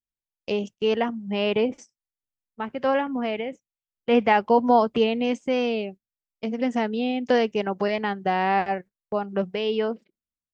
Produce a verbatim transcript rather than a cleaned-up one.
es que las mujeres, más que todas las mujeres, les da como, tienen ese, ese pensamiento de que no pueden andar con los vellos